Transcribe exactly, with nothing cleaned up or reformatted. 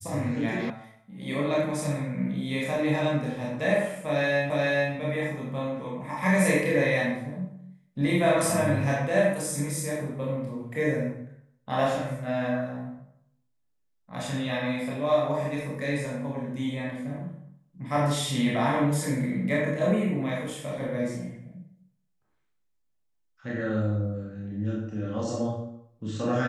مثلا يعني يقول لك مثلا يخلي هالاند الهداف ف- فمبابي ياخد البالون دور، ح- حاجة زي كده يعني، فاهم؟ ليه بقى مثلا الهداف بس ميسي ياخد البالون دور كده؟ علشان آه، عشان يعني يخلوها واحد ياخد جايزة مقابل دي يعني، فاهم؟ محدش يبقى عامل موسم جامد قوي وما ياخدش في آخر جايزة يعني، فاهم؟ حاجة يعني بجد عظمة. والصراحة